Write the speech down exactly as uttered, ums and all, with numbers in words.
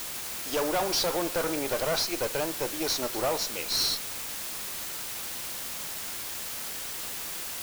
hi haurà un segon termini de gràcia de trenta dies naturals més.